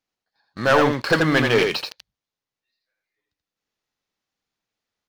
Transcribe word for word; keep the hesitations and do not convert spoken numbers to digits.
Mewn pum munud.